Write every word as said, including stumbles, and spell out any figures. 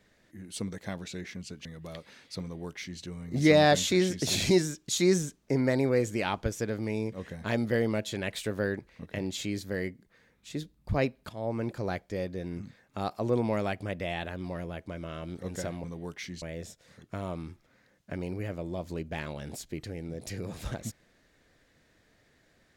some of the conversations that you about some of the work she's doing. Yeah, she's she's, she's she's in many ways the opposite of me. Okay. I'm very much an extrovert, okay. and she's very she's quite calm and collected, and uh, a little more like my dad. I'm more like my mom in okay. some of the work she's ways. Um, I mean, we have a lovely balance between the two of us.